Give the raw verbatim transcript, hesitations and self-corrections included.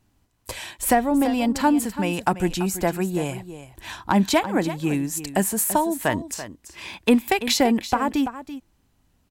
Several million tons of me are produced every year. I'm generally used as a solvent. In fiction, baddie...